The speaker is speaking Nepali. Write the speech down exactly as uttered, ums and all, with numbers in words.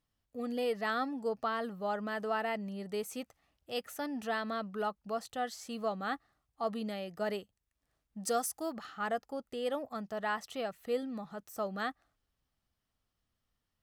उनले राम गोपाल वर्माद्वारा निर्देशित एक्सन ड्रामा ब्लकबस्टर शिवमा अभिनय गरे, जसको भारतको तेह्रौँ अन्तर्राष्ट्रिय फिल्म महोत्सवमा